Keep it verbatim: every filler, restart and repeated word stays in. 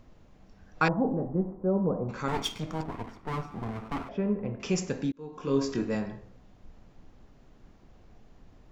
I hope that this film will encourage people to express their affection and kiss the people close to them.